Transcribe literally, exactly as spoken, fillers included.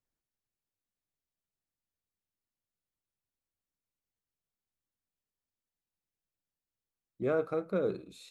Ya kanka,